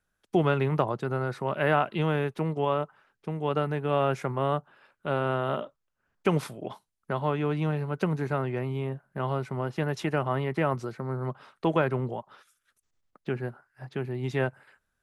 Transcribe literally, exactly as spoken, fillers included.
部门领导就在那说，哎呀，因为中国中国的那个什么呃政府，然后又因为什么政治上的原因，然后什么现在汽车行业这样子，什么什么都怪中国，就是就是一些。